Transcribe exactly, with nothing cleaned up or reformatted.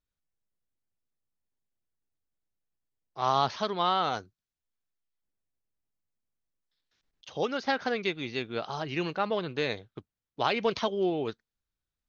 아, 사루만. 저는 생각하는 게 그 이제 그, 아, 이름을 까먹었는데, 그 와이번 타고